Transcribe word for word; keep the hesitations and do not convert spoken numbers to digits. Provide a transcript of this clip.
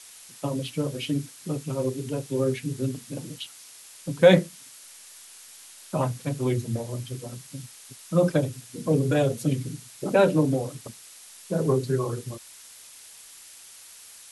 Thomas Jefferson left out of the Declaration of Independence. Okay? Oh, I can't believe the morons of that thing. Okay, or the bad thinking. Guys, no more. That wrote the article.